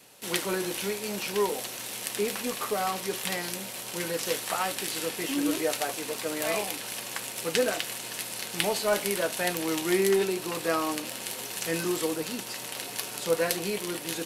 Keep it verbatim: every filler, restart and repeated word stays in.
We call it the three-inch rule. If you crowd your pan with, let's say, five pieces of fish, mm-hmm. it will be a five people coming right. home. For dinner, most likely that pan will really go down and lose all the heat. So that heat will